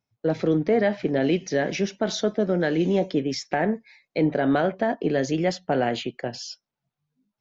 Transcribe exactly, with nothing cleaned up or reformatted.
La frontera finalitza just per sota d'una línia equidistant entre Malta i les illes Pelàgiques.